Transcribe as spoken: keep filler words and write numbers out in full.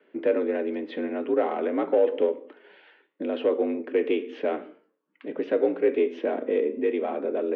all'interno di una dimensione naturale, ma colto nella sua concretezza, e questa concretezza è derivata dalle